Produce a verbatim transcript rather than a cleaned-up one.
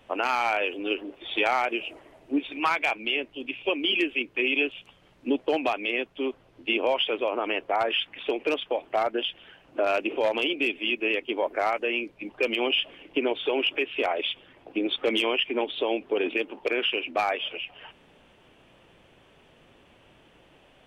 jornais, nos noticiários, o esmagamento de famílias inteiras no tombamento de rochas ornamentais que são transportadas uh, de forma indevida e equivocada em, em caminhões que não são especiais, e nos caminhões que não são, por exemplo, pranchas baixas.